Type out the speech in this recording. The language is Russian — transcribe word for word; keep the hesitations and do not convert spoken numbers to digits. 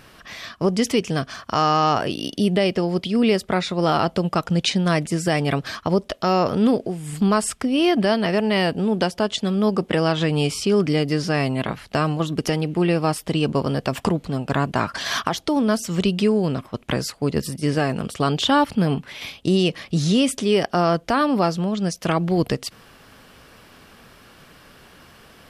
Вот действительно, и до этого вот Юлия спрашивала о том, как начинать дизайнером. А вот, ну, в Москве, да, наверное, ну, достаточно много приложений сил для дизайнеров, да, может быть, они более востребованы там в крупных городах. А что у нас в регионах вот происходит с дизайном, с ландшафтным, и есть ли там возможность работать?